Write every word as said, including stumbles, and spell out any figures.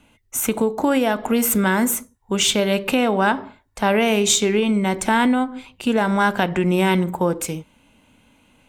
Sikukuu ya Christmas husherekewa tarehe ishirini na tano kila mwaka duniani kote.